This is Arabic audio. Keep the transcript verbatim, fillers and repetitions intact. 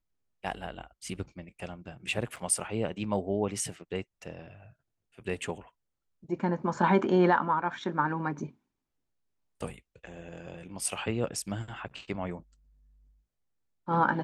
لا لا لا، سيبك من الكلام ده، مشارك في مسرحية قديمة وهو لسه في بداية آه، في بداية شغله. دي كانت مسرحية ايه؟ لا معرفش المعلومة دي. طيب، آه، المسرحية اسمها حكيم عيون. اه انا